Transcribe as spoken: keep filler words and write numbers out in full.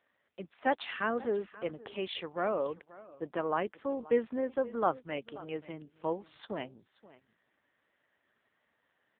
In such houses in Acacia Road, the delightful business of lovemaking is in full swing.